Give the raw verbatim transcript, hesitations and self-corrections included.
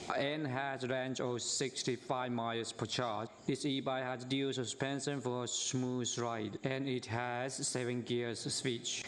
and has a range of sixty-five miles per charge. This e-bike has dual suspension for a smooth ride, and it has seven gears switch.